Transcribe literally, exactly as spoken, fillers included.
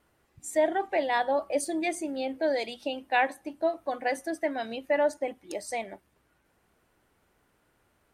Cerro Pelado es un yacimiento de origen kárstico con restos de mamíferos del Plioceno.